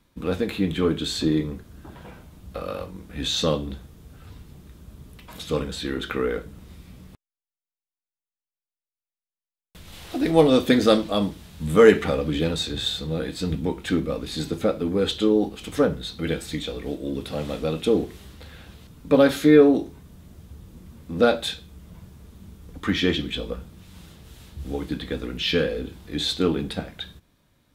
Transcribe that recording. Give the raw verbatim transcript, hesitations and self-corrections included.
But I think he enjoyed just seeing um, his son starting a serious career. I think one of the things I'm, I'm very proud of with Genesis, and it's in the book too about this, is the fact that we're still, still friends. We don't see each other all, all the time like that at all. But I feel that appreciation of each other, what we did together and shared, is still intact.